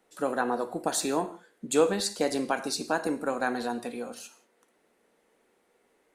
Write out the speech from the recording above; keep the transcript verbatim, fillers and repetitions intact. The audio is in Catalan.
Programa d'ocupació, joves que hagin participat en programes anteriors.